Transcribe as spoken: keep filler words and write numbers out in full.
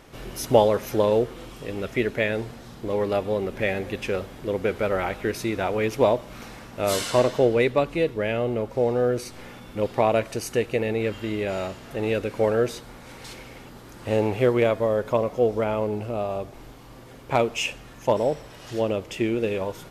smaller flow in the feeder pan, lower level in the pan, get you a little bit better accuracy that way as well. Uh, conical weigh bucket, round, no corners, no product to stick in any of the uh, any of the corners. And here we have our conical round uh, pouch funnel, one of two. They also